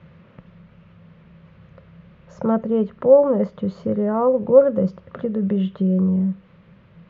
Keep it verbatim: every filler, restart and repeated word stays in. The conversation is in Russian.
смотреть полностью сериал гордость и предубеждение